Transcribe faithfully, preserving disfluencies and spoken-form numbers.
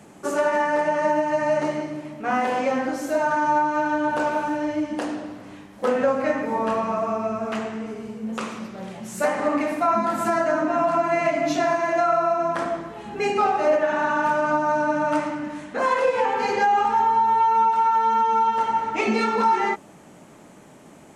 Sei Maria, tu sai quello che vuoi, sai con che forza d'amore in cielo mi porterai. Maria, ti do il mio cuore.